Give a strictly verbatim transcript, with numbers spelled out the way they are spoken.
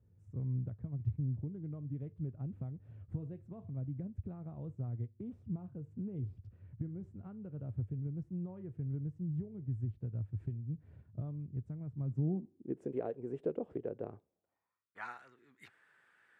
Um, da können wir im Grunde genommen direkt mit anfangen. Vor sechs Wochen war die ganz klare Aussage, ich mache es nicht. Wir müssen andere dafür finden, wir müssen neue finden, wir müssen junge Gesichter dafür finden. Ähm, jetzt sagen wir es mal so, jetzt sind die alten Gesichter doch wieder da. Ja, also ich